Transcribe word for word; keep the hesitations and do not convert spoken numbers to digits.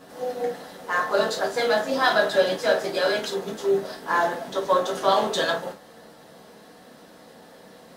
Kwa hiyo tukasema si haba tuwaletea wateja wetu vitu tofauti tofauti na